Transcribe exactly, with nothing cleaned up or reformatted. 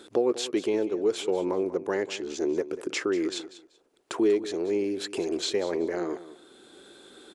Bullets began to whistle among the branches and nip at the trees. Twigs and leaves came sailing down.